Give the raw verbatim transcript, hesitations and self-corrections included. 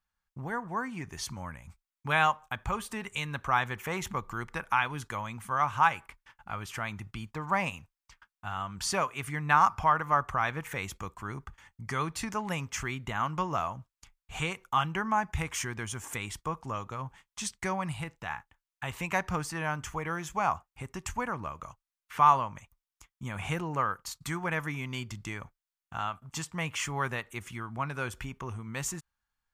Where were you this morning? Well, I posted in the private Facebook group that I was going for a hike. I was trying to beat the rain. Um, so if you're not part of our private Facebook group, go to the link tree down below, hit under my picture, there's a Facebook logo. Just go and hit that. I think I posted it on Twitter as well. Hit the Twitter logo. Follow me. You know, hit alerts. Do whatever you need to do. Uh, just make sure that if you're one of those people who misses